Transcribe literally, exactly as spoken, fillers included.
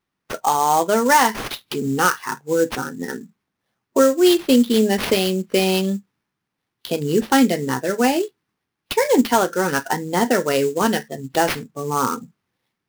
but all the rest do not have words on them. Were we thinking the same thing? Can you find another way? Turn and tell a grown-up another way one of them doesn't belong.